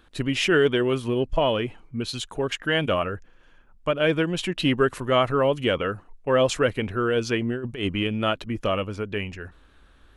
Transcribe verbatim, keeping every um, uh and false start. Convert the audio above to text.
To be sure, there was little Polly, Missus Cork's granddaughter, but either Mister Tebrick forgot her altogether, or else reckoned her as a mere baby and not to be thought of as a danger.